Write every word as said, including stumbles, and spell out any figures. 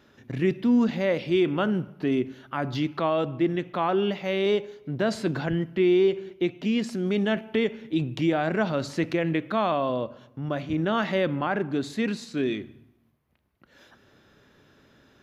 ऋतु है हेमंत, आज का दिन काल है दस घंटे इक्कीस मिनट ग्यारह सेकेंड का। महीना है मार्गशीर्ष।